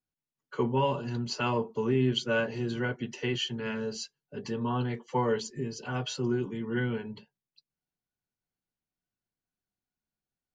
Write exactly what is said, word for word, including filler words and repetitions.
Cobalt himself believes that his reputation as a demonic force is absolutely ruined.